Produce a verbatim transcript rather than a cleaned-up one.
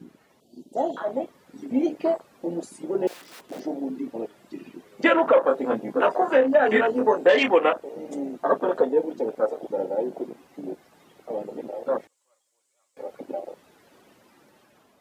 Jamais unique umusibone ejo mundi kwa televiziyo je nuka patinga ndiko nakuvenya ndayibona ndayibona arapera kagiye gutya bataza kugaragara yuko abantu b'intanga